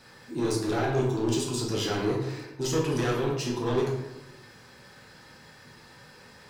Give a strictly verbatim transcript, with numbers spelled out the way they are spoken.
и разбираемо икономическо съдържание, защото вярвам, че икономик